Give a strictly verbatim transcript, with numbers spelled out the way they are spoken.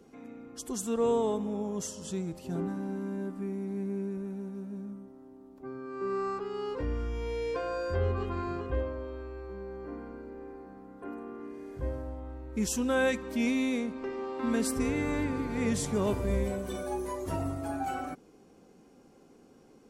Στους δρόμους ζητιανεύει. Ήσουν εκεί μες στη σιωπή,